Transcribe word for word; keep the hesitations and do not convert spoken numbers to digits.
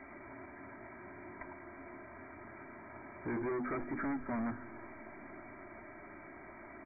There's the old trusty transformer.